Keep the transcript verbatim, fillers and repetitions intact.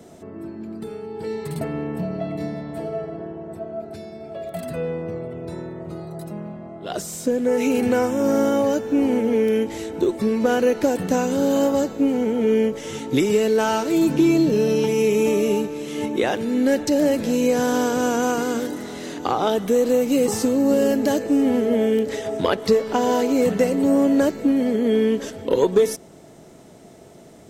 ලස්සන හිනාවක් දුක් බර කතාවක් ලියලා ඉගිල්ලි යන්නට ගියා ආදරයේ සුවඳක් මට ආයේ දැනුණත් ඔබ